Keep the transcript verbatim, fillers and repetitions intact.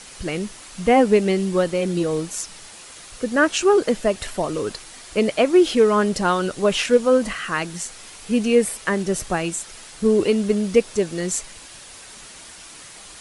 discipline, their women were their mules. The natural effect followed. In every Huron town were shriveled hags, hideous and despised, who in vindictiveness